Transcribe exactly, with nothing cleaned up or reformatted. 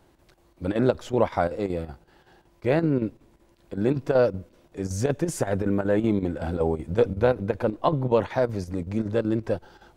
بنقل لك صوره حقيقيه يعني. كان اللي انت ازاي تسعد الملايين من الاهلاويه، ده ده ده كان اكبر حافز للجيل ده، اللي انت